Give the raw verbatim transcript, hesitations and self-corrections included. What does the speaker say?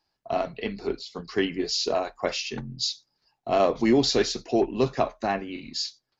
um, inputs from previous uh, questions. Uh, we also support lookup values